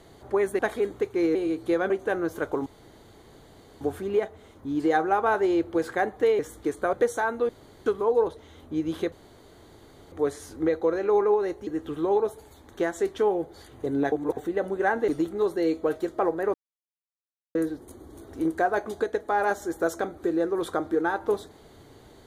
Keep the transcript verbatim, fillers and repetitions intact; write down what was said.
pues de esta gente que, que va ahorita en nuestra colombofilia, y de hablaba de pues gente que estaba empezando y muchos logros, y dije, pues me acordé luego, luego de ti, de tus logros que has hecho en la colombofilia muy grande, dignos de cualquier palomero. En cada club que te paras estás peleando los campeonatos,